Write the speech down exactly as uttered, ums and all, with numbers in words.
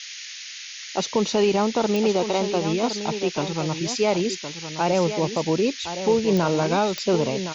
Es concedirà un termini de trenta dies a fi que els beneficiaris, hereus o afavorits puguin al·legar el seu dret.